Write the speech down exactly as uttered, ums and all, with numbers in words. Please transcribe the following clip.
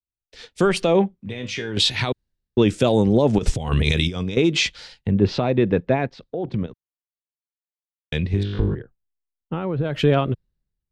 First, though, Dan shares how he fell in love with farming at a young age and decided that that's ultimately end his career. I was actually out in